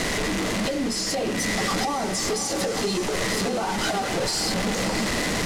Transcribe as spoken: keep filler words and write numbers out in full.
in the state acquired specifically for that purpose.